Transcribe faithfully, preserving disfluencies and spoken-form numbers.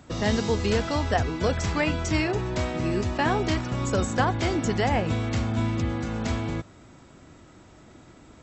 Dependable vehicle that looks great too? You found it, so stop in today.